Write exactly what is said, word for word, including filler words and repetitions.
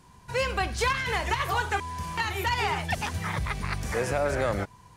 vagina. That's what the f I said. This is how it's going.